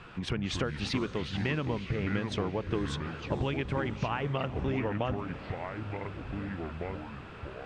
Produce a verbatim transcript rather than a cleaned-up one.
when you start to see what those minimum payments or what those obligatory bi-monthly or monthly